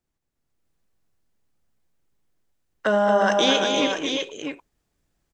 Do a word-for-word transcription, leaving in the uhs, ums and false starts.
Ah, e, e, e-